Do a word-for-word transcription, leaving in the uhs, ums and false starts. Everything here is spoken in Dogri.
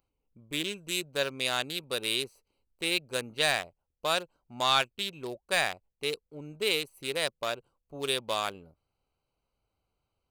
बिल दी दरम्यानी बरेस ते गंजा ऐ, पर मार्टी लौह्‌का ऐ ते उं'दे सिरै पर पूरे बाल न।